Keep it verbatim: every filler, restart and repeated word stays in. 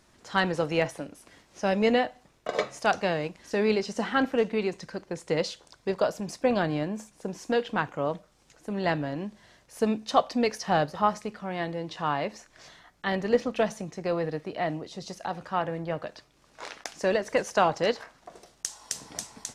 time is of the essence. So I'm going to start going. So really it's just a handful of ingredients to cook this dish. We've got some spring onions, some smoked mackerel, some lemon, some chopped mixed herbs, parsley, coriander and chives, and a little dressing to go with it at the end, which is just avocado and yogurt. So let's get started.